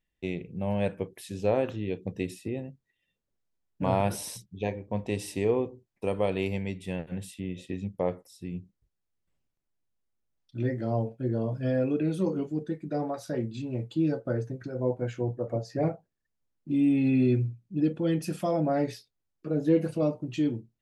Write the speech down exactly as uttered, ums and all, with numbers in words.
E não era para precisar de acontecer, né? Aham. Mas já que aconteceu, trabalhei remediando esse- esses impactos aí. Legal, legal. É, Lorenzo, eu vou ter que dar uma saidinha aqui, rapaz. Tem que levar o cachorro para passear. E, e depois a gente se fala mais. Prazer ter falado contigo.